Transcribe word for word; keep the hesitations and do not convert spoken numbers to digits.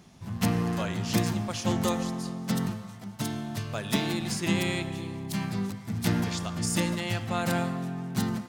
В твоей жизни пошел дождь, полились реки, пришла осенняя пора.